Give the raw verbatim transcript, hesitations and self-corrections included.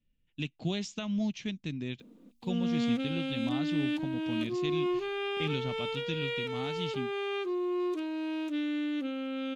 Le cuesta mucho entender cómo se sienten los demás o cómo ponerse el- en los zapatos de los demás y sim-